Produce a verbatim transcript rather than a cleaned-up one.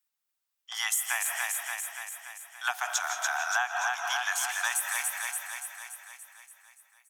Gli esterni, la facciata, l'ago di Villa Silvestre.